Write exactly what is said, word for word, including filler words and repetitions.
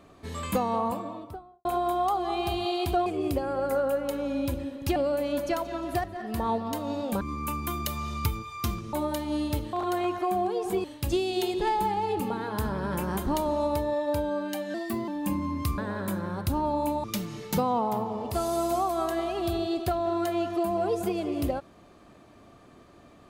Còn tôi tôi đời chơi trong rất mong mà ôi ôi cối gì chỉ thế mà thôi mà thôi. Còn tôi tôi cối xin đời